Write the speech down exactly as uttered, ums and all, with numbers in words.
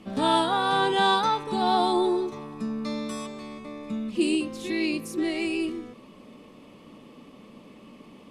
heart of gold. He treats me